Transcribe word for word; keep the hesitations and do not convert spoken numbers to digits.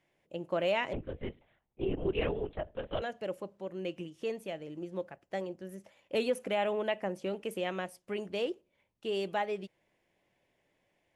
en Corea, entonces eh, murieron muchas personas, pero fue por negligencia del mismo capitán. Entonces ellos crearon una canción que se llama Spring Day, que va de